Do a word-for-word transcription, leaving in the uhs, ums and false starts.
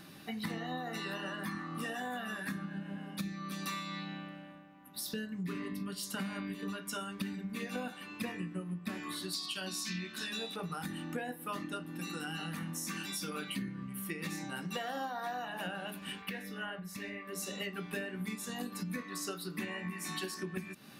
Yeah, yeah, yeah. I'm spending way too much time licking my tongue in the mirror, bending over backwards just to try to see it clearer, but my breath fogged up the glance, so I drew a new face and I laughed. Guess what I've been saying is there ain't no better reason to rid yourself of vanity, so just go with it.